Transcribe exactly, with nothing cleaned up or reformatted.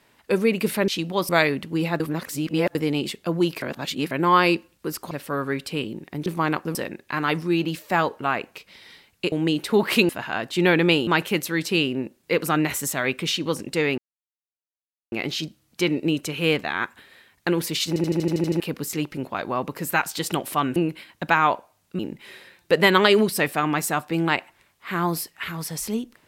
a really good friend. She was road. We had within each a week or last year, and I was quite for a routine and just line up the and I really felt like it was me talking for her. Do you know what I mean? My kid's routine, it was unnecessary because she wasn't doing it and she didn't need to hear that. And also she didn't the kid was sleeping quite well because that's just not fun about I mean. But then I also found myself being like, how's how's her sleep?